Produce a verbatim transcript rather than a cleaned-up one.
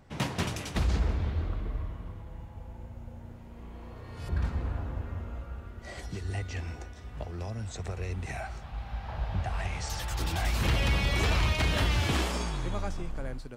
The legend of Lawrence of Arabia dies tonight. Terima kasih kalian sudah